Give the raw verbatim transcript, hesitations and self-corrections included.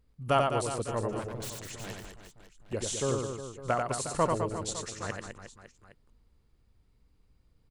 That was the trouble with Mister Snipe. Yes, sir, that was the trouble with Mister Snipe.